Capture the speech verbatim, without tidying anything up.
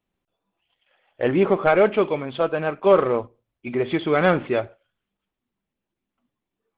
El viejo jarocho comenzó a tener corro, y creció su ganancia.